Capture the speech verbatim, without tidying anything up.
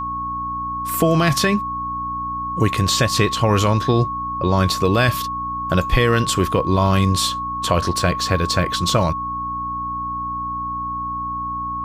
Formatting, we can set it horizontal, align to the left, and appearance, we've got lines, title text, header text, and so on.